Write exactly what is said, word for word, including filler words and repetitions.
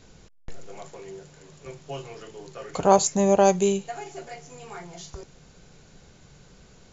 красный воробей.